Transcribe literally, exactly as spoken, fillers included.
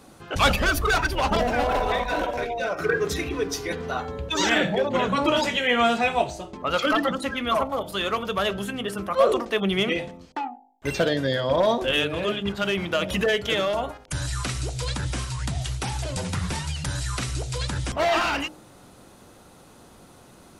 아 개소리 하지 마. 내가 자기가 그래도 책임을 지겠다. 그래, 까뚜루 책임이면 상관없어. 맞아, 까뚜루 책임이면 상관없어. 여러분들 만약 무슨 일 있으면 다 까뚜루 때문이임. 네. 내 차례이네요. 네, 노돌리님 차례입니다. 기대할게요. 아, 아니.